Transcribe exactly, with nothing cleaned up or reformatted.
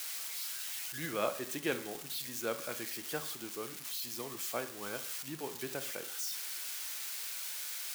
L'U A est également utilisable avec les cartes de vol utilisant le firmware Libre Betaflight.